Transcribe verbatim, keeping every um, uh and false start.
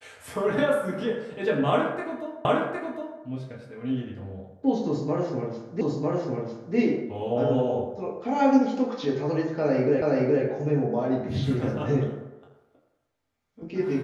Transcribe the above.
それはすげえ。え、じゃあ丸ってこと？丸ってこと？もしかしておにぎりとも。そうそうそう、丸です丸です。で、丸です丸です。で、あの、その唐揚げに一口でたどり着かないぐらい、かないぐらい米も周りびっしりなんで、受けて